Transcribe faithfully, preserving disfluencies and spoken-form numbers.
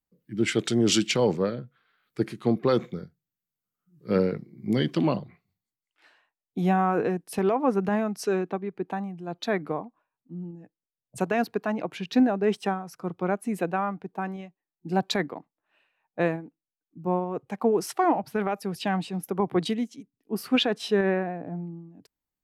i doświadczenie życiowe, takie kompletne. No i to mam. Ja celowo zadając tobie pytanie dlaczego, zadając pytanie o przyczyny odejścia z korporacji, zadałam pytanie dlaczego. Bo taką swoją obserwacją chciałam się z tobą podzielić i usłyszeć